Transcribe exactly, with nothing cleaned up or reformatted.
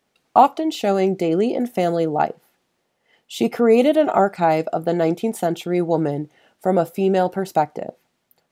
often showing daily and family life. She created an archive of the nineteenth century woman from a female perspective.